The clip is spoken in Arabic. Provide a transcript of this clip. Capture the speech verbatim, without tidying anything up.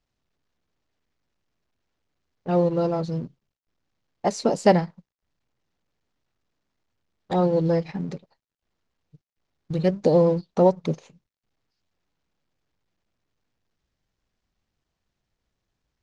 اه والله العظيم. أسوأ سنة. اه والله الحمد لله. بجد اه توتر.